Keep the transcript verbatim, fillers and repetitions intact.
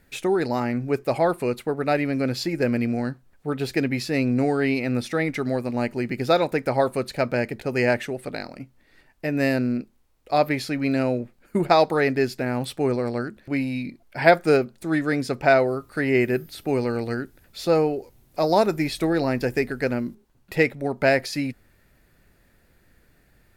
storyline with the Harfoots where we're not even going to see them anymore. We're just going to be seeing Nori and the Stranger more than likely, because I don't think the Harfoots come back until the actual finale. And then, obviously, we know who Halbrand is now, spoiler alert. We have the three rings of power created, spoiler alert. So, a lot of these storylines, I think, are going to take more backseat.